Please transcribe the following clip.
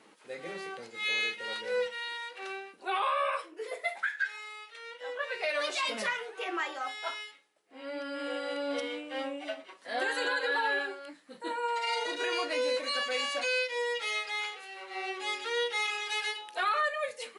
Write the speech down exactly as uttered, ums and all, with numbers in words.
దగ్గర sequenza fuori che l'abbiamo. No! Ma proprio che ero uscito. C'è anche maiotto. Tre secondi Paolo. Cuprimo che dietro il capello. Ah, non